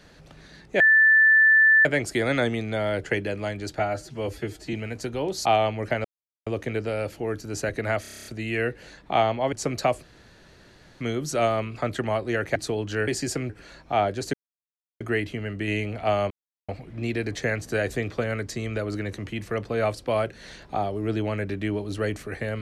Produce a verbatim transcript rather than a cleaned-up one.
Thanks, Galen. I mean, uh, trade deadline just passed about fifteen minutes ago. So, um, we're kind of looking to the forward to the second half of the year. Um, obviously some tough moves. Um, Hunter Motley, our cat soldier, basically some uh, just a great human being. Um, needed a chance to, I think, play on a team that was going to compete for a playoff spot. Uh, we really wanted to do what was right for him.